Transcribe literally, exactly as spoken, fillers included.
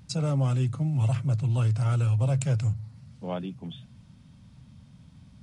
السلام عليكم ورحمة الله تعالى وبركاته. وعليكم السلام.